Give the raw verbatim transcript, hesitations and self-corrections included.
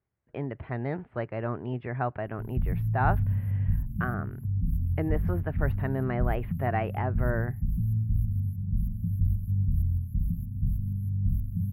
independence. Like, I don't need your help. I don't need your stuff. Um, and this was the first time in my life that I ever